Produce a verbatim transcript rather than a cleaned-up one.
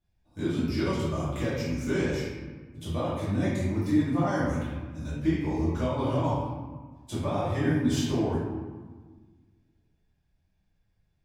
isn't just about catching fish. It's about connecting with the environment and the people who call it home. It's about hearing the story